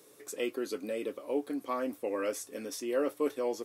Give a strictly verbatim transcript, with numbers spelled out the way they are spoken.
Six acres of native oak and pine forest in the Sierra foothills